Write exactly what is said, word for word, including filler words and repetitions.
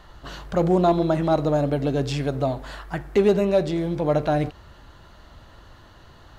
ప్రభునామ మహిమార్థమైన బిడ్డలుగా జీవిద్దాం. అట్టి విధంగా జీవింపబడటానికి